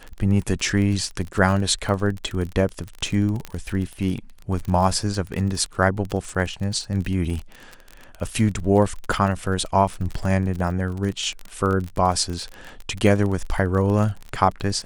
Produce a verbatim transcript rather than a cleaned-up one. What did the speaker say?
Beneath the trees, the ground is covered to a depth of two or three feet with mosses of indescribable freshness and beauty. A few dwarf conifers often planted on their rich furred bosses, together with pyrola, coptis,